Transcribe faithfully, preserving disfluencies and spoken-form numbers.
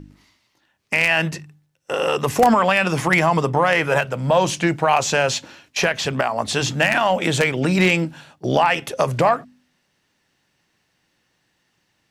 And uh, the former land of the free, home of the brave that had the most due process checks and balances now is a leading light of darkness.